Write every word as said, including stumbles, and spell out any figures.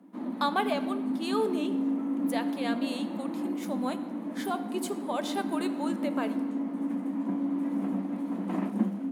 আমার এমন কেউ নেই যাকে আমি এই কঠিন সময় সবকিছু ভরসা করে বলতে পারি।